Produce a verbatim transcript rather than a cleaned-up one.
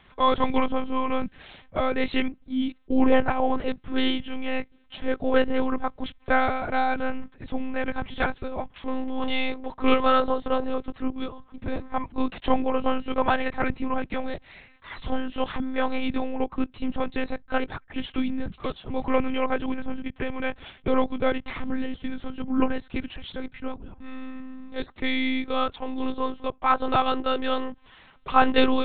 어, 정근우 선수는 어, 내심 이 올해 나온 에프에이 중에 최고의 대우를 받고 싶다라는 속내를 감추지 않았어요. 충분히 뭐 그럴만한 선수라는 생각도 들고요. 그 정근우 선수가 만약에 다른 팀으로 할 경우에 선수 한 명의 이동으로 그 팀 전체 색깔이 바뀔 수도 있는 그렇죠. 뭐 그런 능력을 가지고 있는 선수이기 때문에 여러 구단이 탐을 낼 수 있는 선수, 물론 에스케이도 출시작이 필요하고요. 음, 에스케이가 정근우 선수가 빠져나간다면 반대로